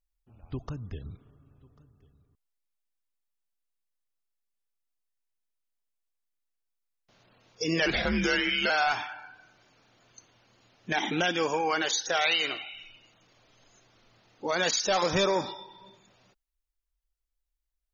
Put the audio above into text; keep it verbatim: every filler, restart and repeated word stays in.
تقدم إن الحمد لله نحمده ونستعينه ونستغفره